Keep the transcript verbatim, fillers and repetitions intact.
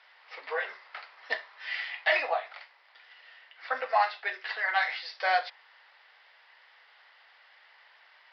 for Britain. Anyway, a friend of mine's been clearing out his dad's